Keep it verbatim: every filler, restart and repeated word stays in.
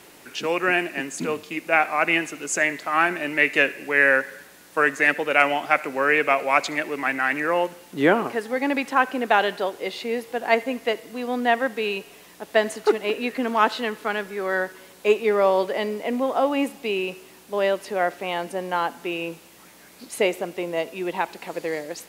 for children and still keep that audience at the same time and make it where, for example, that I won't have to worry about watching it with my nine-year-old? Yeah. Because we're going to be talking about adult issues, but I think that we will never be offensive to an eight. You can watch it in front of your eight-year-old, and, and we'll always be loyal to our fans and not be say something that you would have to cover their ears.